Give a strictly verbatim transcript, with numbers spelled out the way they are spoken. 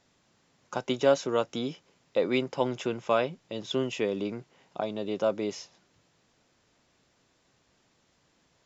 Khatijah Surattee Edwin Tong Chun Fai and Sun Xueling are in the database